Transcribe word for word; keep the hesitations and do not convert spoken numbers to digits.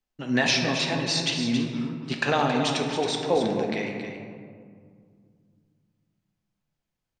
The national tennis team declined to postpone the game.